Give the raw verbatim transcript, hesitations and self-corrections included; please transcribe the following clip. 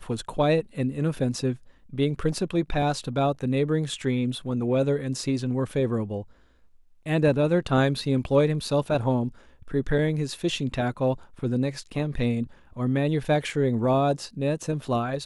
was quiet and inoffensive, being principally passed about the neighboring streams when the weather and season were favorable, and at other times he employed himself at home, preparing his fishing tackle for the next campaign, or manufacturing rods, nets, and flies,